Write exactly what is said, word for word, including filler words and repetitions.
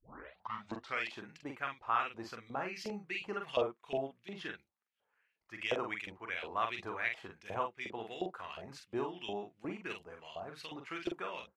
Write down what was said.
invitation to become part of this amazing beacon of hope called Vision. Together we can put our love into action to help people of all kinds build or rebuild their lives on the truth of God.